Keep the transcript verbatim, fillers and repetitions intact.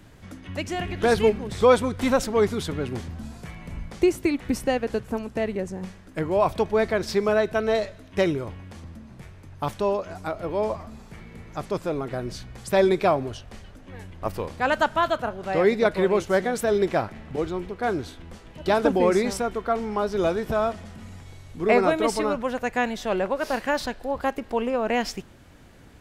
Δεν ξέρω και τους στίχους. Πες μου, τι θα σε βοηθούσε, πες μου. Τι στυλ πιστεύετε ότι θα μου τέριαζε? Εγώ αυτό που έκανε σήμερα ήταν τέλειο. Αυτό, εγώ, αυτό θέλω να κάνεις. Στα ελληνικά όμως. Ναι. Αυτό. Καλά τα πάντα τραγουδάει. Το ίδιο ακριβώς που έκανες στα ελληνικά. Μπορείς να το κάνεις. Και αν δεν μπορείς, θα το κάνουμε μαζί. Δηλαδή θα βρούμε έναν τρόπο. Εγώ είμαι σίγουρη να μπορείς να τα κάνεις όλα. Εγώ καταρχάς ακούω κάτι πολύ ωραία στη